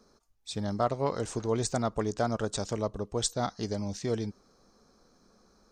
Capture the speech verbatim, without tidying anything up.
Sin embargo, el futbolista napolitano rechazó la propuesta y denunció el interés.